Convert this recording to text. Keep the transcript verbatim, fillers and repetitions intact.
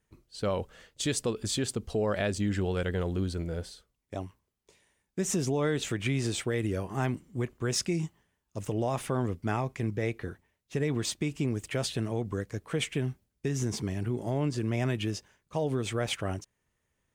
So it's just the, it's just the poor, as usual, that are going to lose in this. Yeah. This is Lawyers for Jesus Radio. I'm Whit Brisky of the law firm of Mauck and Baker. Today we're speaking with Justin Obrick, a Christian businessman who owns and manages Culver's Restaurants.